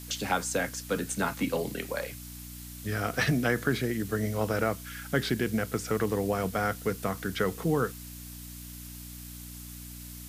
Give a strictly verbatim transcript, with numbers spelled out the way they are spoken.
to have sex, but it's not the only way. Yeah, and I appreciate you bringing all that up. I actually did an episode a little while back with Doctor Joe Court,